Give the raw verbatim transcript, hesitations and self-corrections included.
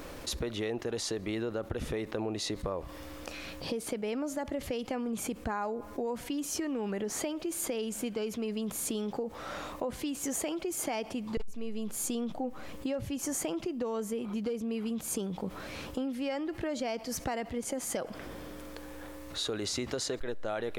Expediente recebido da Prefeita Municipal. Recebemos da Prefeita Municipal o ofício número cento e seis de dois mil e vinte e cinco, ofício cento e sete de dois mil e vinte e cinco e ofício cento e doze de dois mil e vinte e cinco, enviando projetos para apreciação. Solicito à secretária que